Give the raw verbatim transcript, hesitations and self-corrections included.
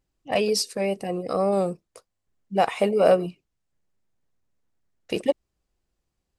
اي سفرية تانية، اه. لا، حلو قوي. في إيطاليا.